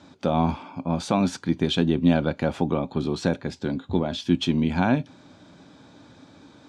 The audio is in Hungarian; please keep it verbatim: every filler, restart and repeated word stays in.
a, a szanszkrit és egyéb nyelvekkel foglalkozó szerkesztőnk Kovács Szűcsi Mihály.